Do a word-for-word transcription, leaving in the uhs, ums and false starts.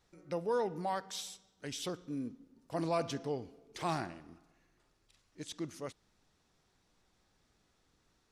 The world marks a certain chronological time. It's good for us